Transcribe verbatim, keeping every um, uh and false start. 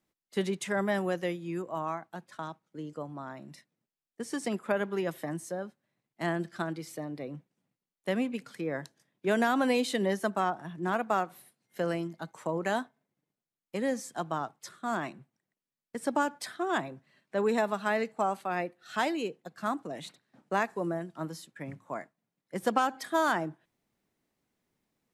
to determine whether you are a top legal mind. This is incredibly offensive and condescending. Let me be clear. Your nomination is about not about filling a quota. It is about time. It's about time that we have a highly qualified, highly accomplished Black woman on the Supreme Court. It's about time